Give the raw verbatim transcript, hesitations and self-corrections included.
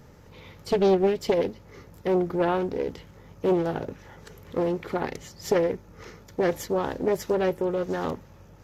to be rooted and grounded in love or in Christ. So that's why that's what I thought of now.